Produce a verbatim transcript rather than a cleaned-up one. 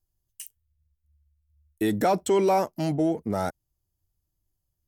Ị gatụla mbụ na